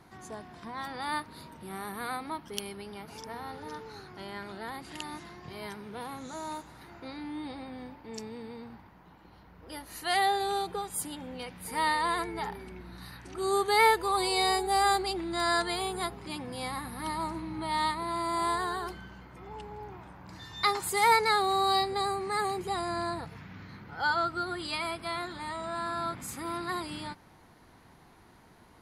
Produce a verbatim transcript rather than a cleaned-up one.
Sakhala ya mapibing asala yang lasa yang baba Gefelu ko singatanda Gube ko yang aming aming aking yahamba Ang sanawa ng mada Ogu yega lalok sa layo